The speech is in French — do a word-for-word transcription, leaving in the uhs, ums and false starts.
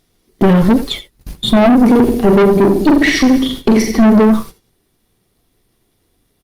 La voûte sont moulées avec des hip-shoots extendeurs.